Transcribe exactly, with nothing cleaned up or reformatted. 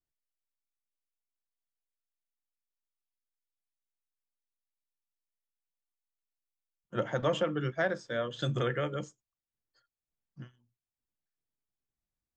لا حداشر بالحارس يعني، مش الدرجات دي اصلا. مم.